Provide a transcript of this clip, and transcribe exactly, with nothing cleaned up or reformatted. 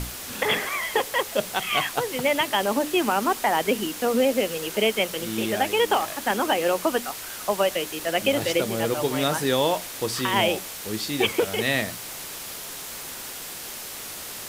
もしね、なんかあの欲しいも余ったらぜひ調布 エフエム にプレゼントにしていただけると畑野が喜ぶと覚えておいていただけると嬉しいなと思います。喜びますよ。欲しいも美味しいですからね。